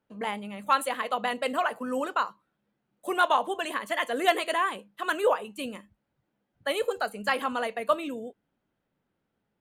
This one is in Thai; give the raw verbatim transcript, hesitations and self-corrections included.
แบรนด์ยังไงความเสียหายต่อแบรนด์เป็นเท่าไหร่คุณรู้หรือเปล่าคุณมาบอกผู้บริหารฉันอาจจะเลื่อนให้ก็ได้ถ้ามันไม่ไหวจริงๆอ่ะแต่นี่คุณตัดสินใจทำอะไรไปก็ไม่รู้